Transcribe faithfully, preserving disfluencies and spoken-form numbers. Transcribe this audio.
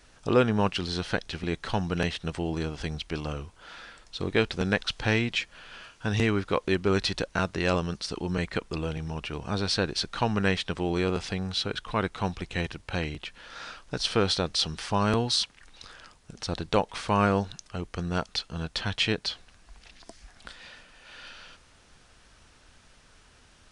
A learning module is effectively a combination of all the other things below. So we'll go to the next page, and here we've got the ability to add the elements that will make up the learning module. As I said, it's a combination of all the other things, so it's quite a complicated page. Let's first add some files. Let's add a doc file, open that and attach it.